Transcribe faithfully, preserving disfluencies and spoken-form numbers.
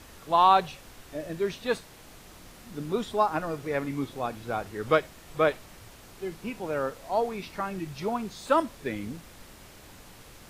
lodge, and, and there's just the moose lodge. I don't know if we have any moose lodges out here, but but there's people that are always trying to join something